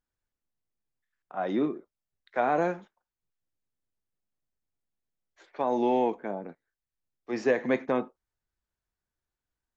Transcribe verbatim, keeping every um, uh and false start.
Aí o cara falou, cara. Pois é, como é que estão?